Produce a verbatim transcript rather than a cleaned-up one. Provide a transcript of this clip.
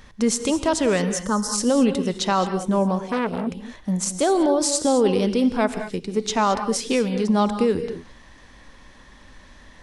Distinct utterance comes slowly to the child with normal hearing, and still more slowly and imperfectly to the child whose hearing is not good.